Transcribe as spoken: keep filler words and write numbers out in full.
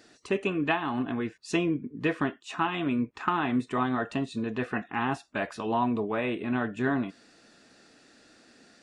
ticking down, and we've seen different chiming times drawing our attention to different aspects along the way in our journey.